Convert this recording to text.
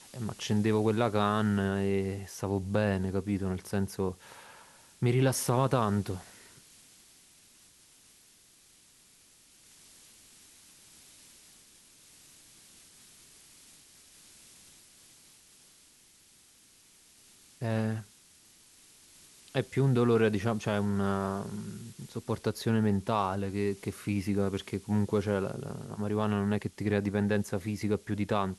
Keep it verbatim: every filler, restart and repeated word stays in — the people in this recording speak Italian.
E mi accendevo quella canna e stavo bene, capito? Nel senso, mi rilassava tanto. Eh, è più un dolore, diciamo, cioè una mm, sopportazione mentale che, che fisica, perché comunque cioè, la, la- la marijuana non è che ti crea dipendenza fisica più di tanto.